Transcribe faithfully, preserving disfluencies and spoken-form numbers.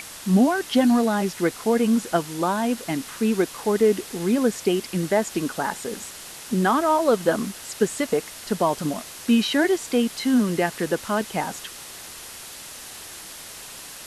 More generalized recordings of live and pre-recorded real estate investing classes, not all of them specific to Baltimore. Be sure to stay tuned after the podcast